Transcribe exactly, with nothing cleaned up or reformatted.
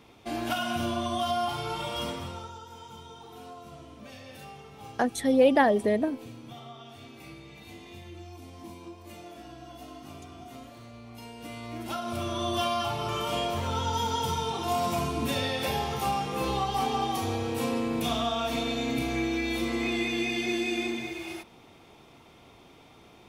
अच्छा यही डालते हैं ना।